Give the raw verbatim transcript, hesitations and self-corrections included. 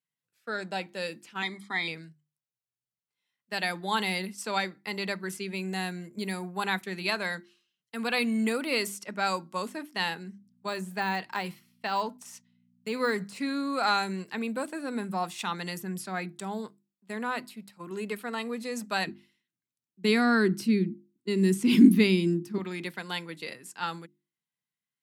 for like the time frame that I wanted. So I ended up receiving them, you know, one after the other. And what I noticed about both of them was that I felt they were too, um, I mean, both of them involve shamanism. So I don't, they're not two totally different languages, but they are two in the same vein, totally different languages. Um,